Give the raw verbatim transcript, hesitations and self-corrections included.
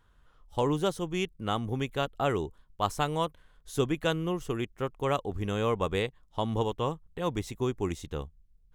সৰোজা ছবিত নাম ভূমিকাত আৰু পাছাঙত ছ'বিকান্নুৰ চৰিত্ৰত কৰা অভিনয়ৰ বাবে সম্ভৱতঃ তেওঁ বেছিকৈ পৰিচিত।